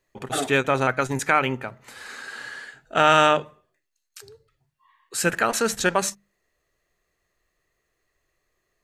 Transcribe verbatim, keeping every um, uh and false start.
prostě ta zákaznická linka. Uh, setkal ses třeba s